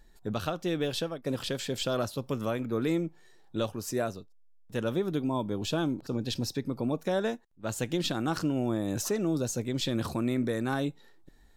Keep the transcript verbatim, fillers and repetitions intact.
ובחרתי בבאר שבע, כי אני חושב שאפשר לעשות פה דברים גדולים לאוכלוסייה הזאת. תל אביב ודוגמה, או בירושלים, זאת אומרת, יש מספיק מקומות כאלה, והעסקים שאנחנו עשינו, זה עסקים שנכונים בעיניי,